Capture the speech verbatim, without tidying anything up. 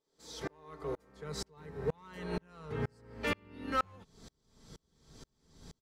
sparkle just like wine does. No.